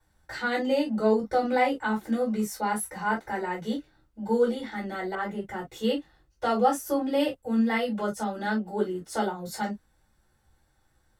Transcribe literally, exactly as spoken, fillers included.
खानले गौतमलाई आफ्नो विश्वासघातका लागि गोली हान्न लागेका थिए तबस्सुमले उनलाई बचाउन गोली चलाउँछन्।